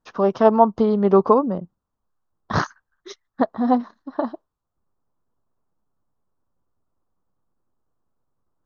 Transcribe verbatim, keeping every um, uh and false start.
Je pourrais carrément payer mes locaux, mais...